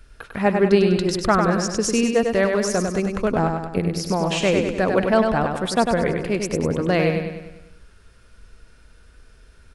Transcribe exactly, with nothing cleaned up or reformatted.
had redeemed his promise to see that there was something put up in small shape that would help out for supper in case they were delayed.